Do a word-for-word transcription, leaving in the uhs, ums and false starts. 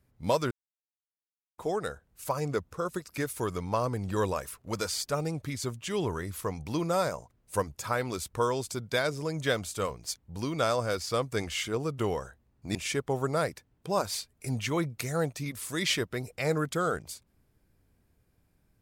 Mother's Corner. Find the perfect gift for the mom in your life with a stunning piece of jewelry from Blue Nile. From timeless pearls to dazzling gemstones, Blue Nile has something she'll adore. Need ship overnight. Plus, enjoy guaranteed free shipping and returns.